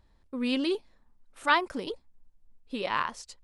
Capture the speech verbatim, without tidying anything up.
"Really? Frankly?" he asked.